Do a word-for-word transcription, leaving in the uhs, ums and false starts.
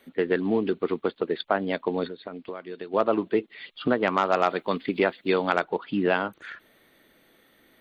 desde el mundo y por supuesto de España, como es el Santuario de Guadalupe, es una llamada a la reconciliación, a la acogida,